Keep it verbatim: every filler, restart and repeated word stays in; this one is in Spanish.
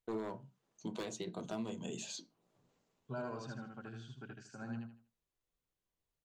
Luego me puedes seguir contando y me dices. Claro, o sea, me parece súper extraño.